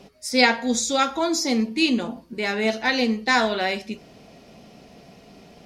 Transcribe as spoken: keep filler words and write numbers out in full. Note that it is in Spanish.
Se acusó a Cosentino de haber alentado la destitución.